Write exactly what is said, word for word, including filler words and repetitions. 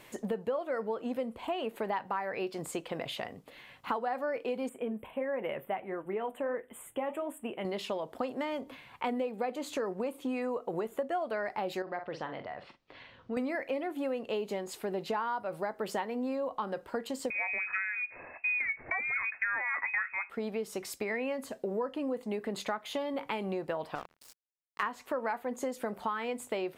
The builder will even pay for that buyer agency commission. However, it is imperative that your realtor schedules the initial appointment and they register with you, with the builder, as your representative. When you're interviewing agents for the job of representing you on the purchase of previous experience working with new construction and new build homes. Ask for references from clients they've